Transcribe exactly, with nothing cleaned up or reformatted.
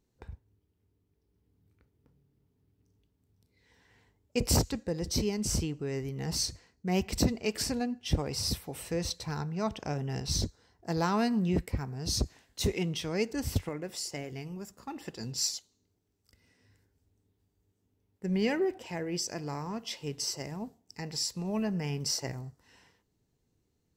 Its stability and seaworthiness make it an excellent choice for first-time yacht owners, allowing newcomers to enjoy the thrill of sailing with confidence. The Miura carries a large head sail and a smaller mainsail,